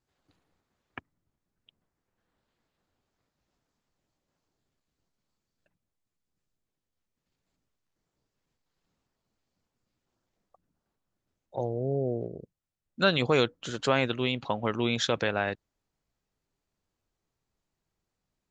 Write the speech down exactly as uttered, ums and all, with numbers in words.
哦，那你会有就是专业的录音棚或者录音设备来？